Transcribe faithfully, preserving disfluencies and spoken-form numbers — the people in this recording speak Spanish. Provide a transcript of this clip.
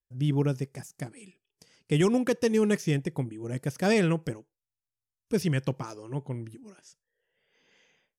víboras de cascabel. Que yo nunca he tenido un accidente con víbora de cascabel, ¿no? Pero pues sí me he topado, ¿no? Con víboras.